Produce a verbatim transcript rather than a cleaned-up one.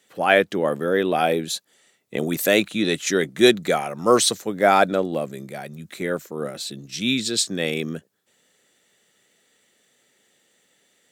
apply it to our very lives. And we thank you that you're a good God, a merciful God, and a loving God, and you care for us. In Jesus' name,